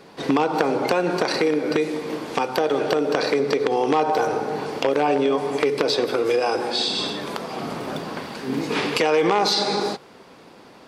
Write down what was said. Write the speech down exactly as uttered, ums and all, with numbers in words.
Matan tanta gente, mataron tanta gente como matan por año estas enfermedades, que además